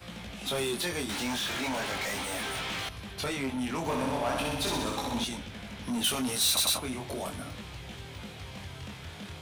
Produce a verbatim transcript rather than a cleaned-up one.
所以这个已经是另外一个概念了。所以你如果能够完全证得空性，你说你少会有果呢？